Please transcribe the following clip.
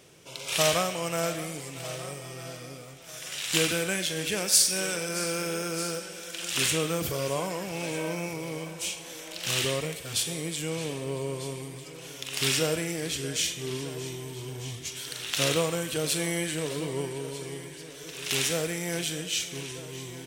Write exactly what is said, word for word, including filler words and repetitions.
حرم و نبینم یه دل شکسته که شده فراموش نداره کسی جز به ذریعه ششوش نداره کسی جز به ذریعه ششوش